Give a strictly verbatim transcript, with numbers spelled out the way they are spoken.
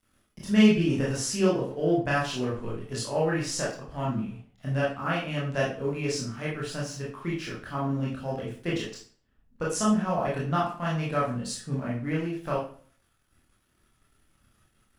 It may be that the seal of old bachelorhood is already set upon me, and that I am that odious and hypersensitive creature commonly called a fidget, but somehow I could not find the governess whom I really felt